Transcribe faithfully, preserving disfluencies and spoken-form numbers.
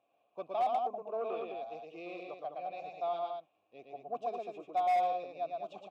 Contábamos con un problema, es que los camiones estaban eh, con muchas dificultades, tenían muchas